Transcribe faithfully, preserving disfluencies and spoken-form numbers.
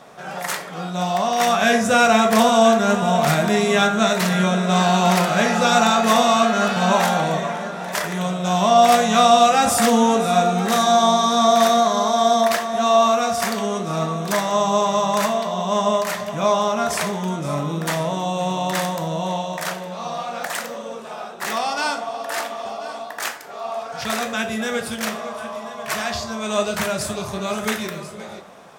الله ای زربان ما علی ولی الله ای زربان ما ای الله یا رسول الله یا رسول الله یا رسول الله یا رسول الله. ان شاء الله مدینه بتونیم جشن ولادت رسول خدا رو بگیریم.